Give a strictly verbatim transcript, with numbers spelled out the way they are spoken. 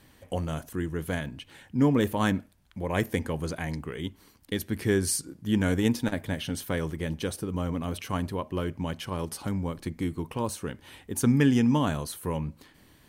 honour through revenge. Normally, if I'm what I think of as angry, it's because, you know, the internet connection has failed again just at the moment I was trying to upload my child's homework to Google Classroom. It's a million miles from